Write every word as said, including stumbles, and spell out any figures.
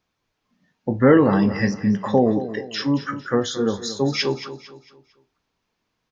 Oberlin has been called the true precursor of social politics.